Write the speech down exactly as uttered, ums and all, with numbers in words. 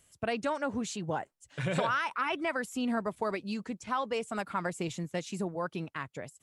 but I don't know who she was. So I, I'd never seen her before, but you could tell based on the conversations that she's a working actress.